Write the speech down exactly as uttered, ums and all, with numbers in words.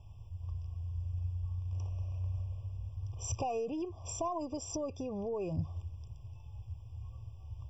Скайрим – самый высокий воин.